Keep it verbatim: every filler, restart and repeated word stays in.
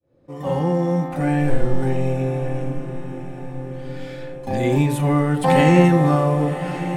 Lone Prairie, these words came low.